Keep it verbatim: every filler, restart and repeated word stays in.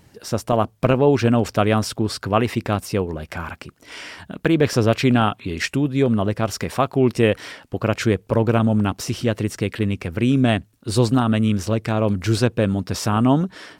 sa stala prvou ženou v Taliansku s kvalifikáciou lekárky. Príbeh sa začína jej štúdiom na lekárskej fakulte, pokračuje programom na psychiatrickej klinike v Ríme, zoznámením s lekárom Giuseppe Montesanom,